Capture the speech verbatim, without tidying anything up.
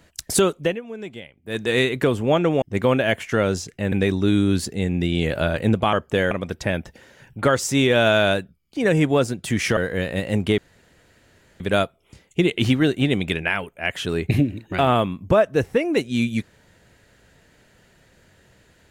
So they didn't win the game. It goes one to one. They go into extras and they lose in the uh, in the bottom there, bottom of the tenth. Garcia, you know, he wasn't too sharp and gave it up. He he really he didn't even get an out actually. Right. Um, but the thing that you you